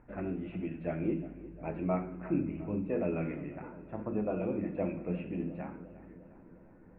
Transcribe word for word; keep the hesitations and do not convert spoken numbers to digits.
하는 이십일 장이 마지막 큰 네 번째 단락입니다. 첫 번째 단락은 일 장부터 십일 장.